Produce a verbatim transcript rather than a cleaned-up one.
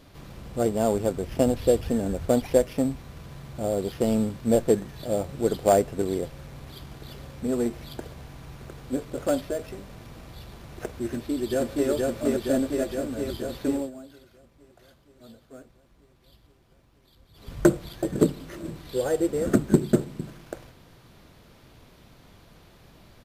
Right now we have the center section and the front section. Uh, the same method uh, would apply to the rear. Merely lift the front section. You can see the dovetail, the dovetail, the center section, and a similar one on the front. Slide it in.